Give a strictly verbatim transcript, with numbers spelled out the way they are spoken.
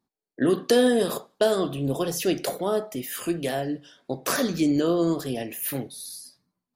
L'auteur parle d'une relation étroite et frugale entre Aliénor et Alphonse.